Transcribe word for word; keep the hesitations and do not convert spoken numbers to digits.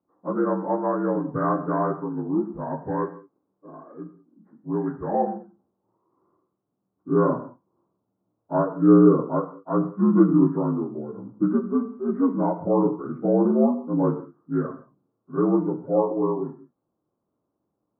I mean, I'm, I'm not yelling bad guy from the rooftop, but uh, it's really dumb. Yeah. I, yeah, yeah. I, I do think he was trying to avoid him. Because this, it's just not part of baseball anymore. And, like, yeah. There was a part where it was